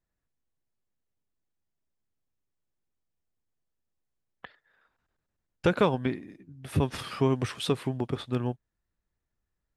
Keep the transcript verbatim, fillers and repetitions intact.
D'accord, mais enfin, pff, ouais, moi je trouve ça fou, moi personnellement.